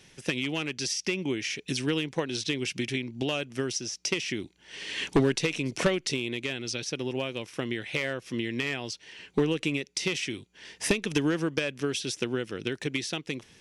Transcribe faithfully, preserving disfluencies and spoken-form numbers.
The thing you want to distinguish is really important to distinguish between blood versus tissue. When we're taking protein, again, as I said a little while ago, from your hair, from your nails, we're looking at tissue. Think of the riverbed versus the river. There could be something